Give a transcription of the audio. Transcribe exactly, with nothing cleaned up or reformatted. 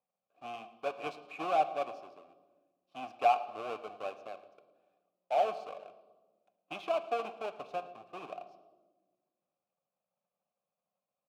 He, but just pure athleticism, he's got more than Bryce Hamilton. Also, he shot forty-four percent from three last night.